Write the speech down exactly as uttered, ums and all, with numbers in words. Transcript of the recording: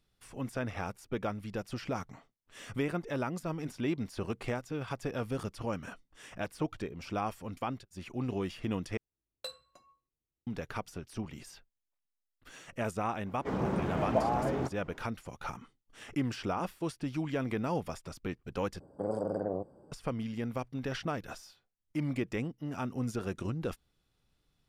und sein Herz begann wieder zu schlagen. Während er langsam ins Leben zurückkehrte, hatte er wirre Träume. Er zuckte im Schlaf und wandte sich unruhig hin und her, um der Kapsel zuließ. Er sah ein Wappen an einer Wand, das ihm sehr bekannt vorkam. Im Schlaf wusste Julian genau, was das Bild bedeutet. Das Familienwappen der Schneiders. Im Gedenken an unsere Gründer